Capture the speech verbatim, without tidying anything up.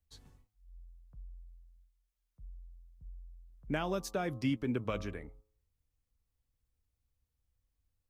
Now let's dive deep into budgeting.